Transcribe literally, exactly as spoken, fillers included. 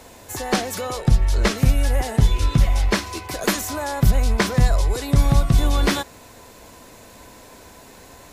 Says go believe it, because this love ain't real. What do you want to do?